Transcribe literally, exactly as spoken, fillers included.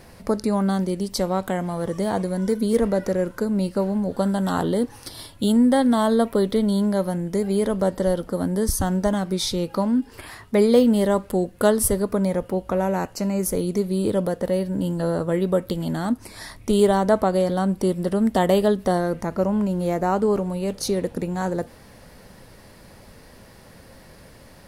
முப்பத்தி ஒன்றாம் தேதி செவ்வாய்க்கிழமை வருது. அது வந்து வீரபத்ரருக்கு மிகவும் உகந்த நாள். இந்த நாளில் போயிட்டு நீங்கள் வந்து வீரபத்ரருக்கு வந்து சந்தன அபிஷேகம், வெள்ளை நிற பூக்கள், சிகப்பு நிற பூக்களால் அர்ச்சனை செய்து வீரபத்ரை நீங்கள் வழிபட்டிங்கன்னா தீராத பகையெல்லாம் தீர்ந்துடும், தடைகள் த தகரும். நீங்கள் ஏதாவது ஒரு முயற்சி எடுக்கிறீங்க, அதில்